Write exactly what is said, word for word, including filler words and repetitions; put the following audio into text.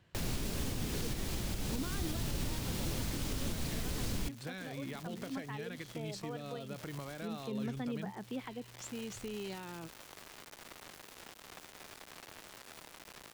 Eh, hi ha molta feina eh, en aquest inici de, de primavera a l'Ajuntament. Sí, sí,